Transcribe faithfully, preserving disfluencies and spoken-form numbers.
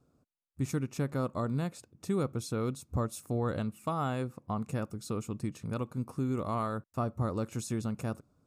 Be sure to check out our next two episodes, parts four and five, on Catholic social teaching. That'll conclude our five-part lecture series on Catholic